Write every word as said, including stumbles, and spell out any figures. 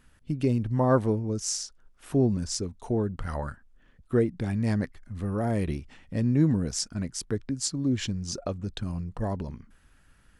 he gained marvelous fullness of chord power, great dynamic variety, and numerous unexpected solutions of the tone problem.